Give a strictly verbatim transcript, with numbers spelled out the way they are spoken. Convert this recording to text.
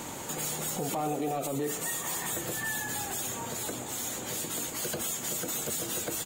kung paano kinakabit.